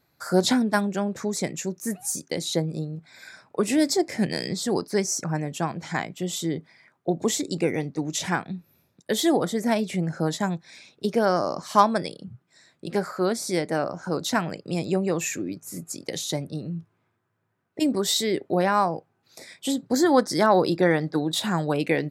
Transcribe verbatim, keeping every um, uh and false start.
合唱当中凸显出自己的声音。我觉得这可能是我最喜欢的状态，就是我不是一个人独唱，而是我是在一群合唱，一个 harmony， 一个和谐的合唱里面拥有属于自己的声音，并不是我要就是不是我只要我一个人独唱，我一个人